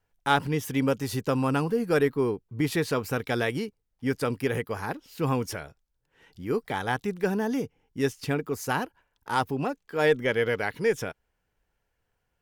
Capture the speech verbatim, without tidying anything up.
आफ्नी श्रीमतीसित मनाउँदै गरेको विशेष अवसरका लागि यो चम्किरहेको हार सुहाउँछ। यो कालातीत गहनाले यस क्षणको सार आफूमा कैद गरेर राख्नेछ।